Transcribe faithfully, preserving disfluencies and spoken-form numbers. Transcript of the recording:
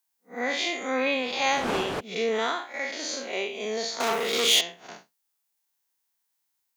Merchant Marine Academy do not participate in this competition.